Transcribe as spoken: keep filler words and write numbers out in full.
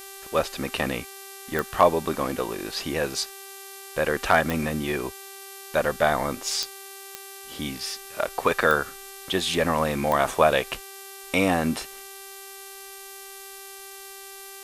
Weston McKennie, you're probably going to lose. He has better timing than you, better balance. He's uh, quicker, just generally more athletic, and